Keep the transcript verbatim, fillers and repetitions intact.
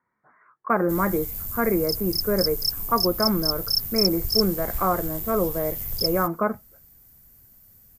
Karl Madis, Harri ja Tiit Kõrvits, Agu Tammeorg, Meelis Punder, Aarne Saluveer ja Jaan Karp.